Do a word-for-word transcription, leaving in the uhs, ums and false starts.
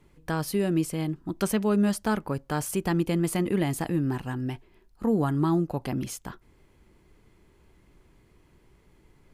syömiseen, mutta se voi myös tarkoittaa sitä, miten me sen yleensä ymmärrämme, ruoan maun kokemista.